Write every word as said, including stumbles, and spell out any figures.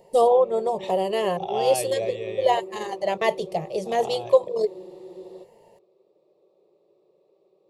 No, no, no, para nada. No es Ay, una ay, ay, película ay. ah, dramática, es más bien Ay, como